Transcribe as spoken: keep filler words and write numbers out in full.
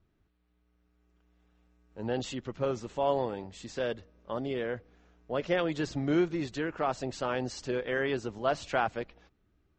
And then she proposed the following. She said on the air, why can't we just move these deer crossing signs to areas of less traffic